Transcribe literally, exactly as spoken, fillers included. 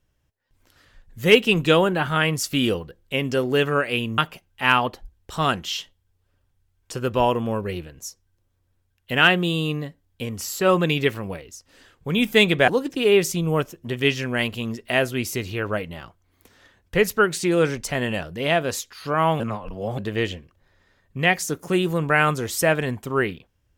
They can go into Heinz Field and deliver a knockout punch to the Baltimore Ravens. And I mean in so many different ways. When you think about it, look at the A F C North division rankings as we sit here right now. Pittsburgh Steelers are ten and oh. They have a strong division. Next, the Cleveland Browns are seven and three.